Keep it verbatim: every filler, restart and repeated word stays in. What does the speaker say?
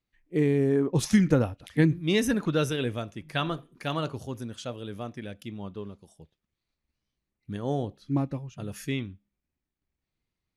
אוספים את הדאטה, כן? מאיזה נקודה זה רלוונטי? כמה, כמה לקוחות זה נחשב רלוונטי להקים מועדון לקוחות? מאות? מה אתה חושב? אלפים?